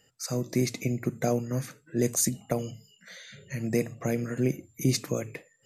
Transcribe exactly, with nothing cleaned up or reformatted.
southeast into town of Lexington, and then primarily eastward.